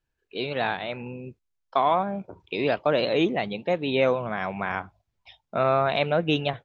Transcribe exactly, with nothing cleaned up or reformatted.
kiểu như là em có kiểu là có để ý là những cái video nào mà ờ, em nói riêng nha,